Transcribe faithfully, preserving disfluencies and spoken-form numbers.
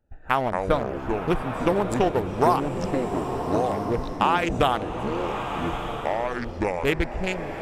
Alan Stone. Listen, someone sold a rock with eyes on it. They became